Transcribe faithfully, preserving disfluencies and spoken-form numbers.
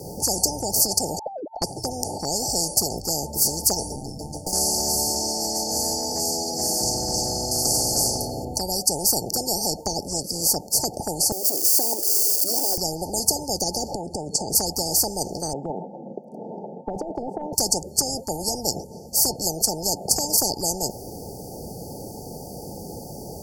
在中国系统东淮会整个执照。各位早晨，今日係八月二十七號星期三，以下由陸美珍為大家報導詳細嘅新聞內容。維州警方繼續追捕一名涉嫌尋日槍殺兩名